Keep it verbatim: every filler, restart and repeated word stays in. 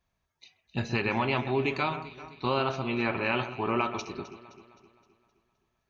En ceremonia pública, toda la familia real juró la Constitución.